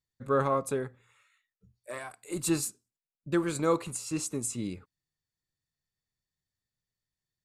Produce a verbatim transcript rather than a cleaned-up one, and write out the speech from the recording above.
Berhalter. Uh, it just there was no consistency